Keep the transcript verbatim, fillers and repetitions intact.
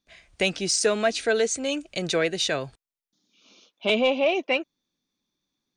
Thank you so much for listening. Enjoy the show. Hey, hey, hey. Thank